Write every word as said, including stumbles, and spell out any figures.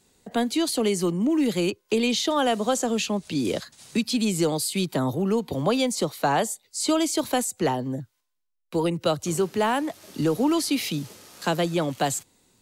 La peinture sur les zones moulurées et les champs à la brosse à rechampir. Utilisez ensuite un rouleau pour moyenne surface sur les surfaces planes. Pour une porte isoplane, le rouleau suffit. Travaillez en passe